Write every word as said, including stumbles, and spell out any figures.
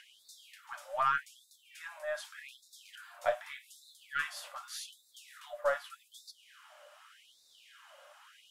with what I in this video. I paid the price for the full price for the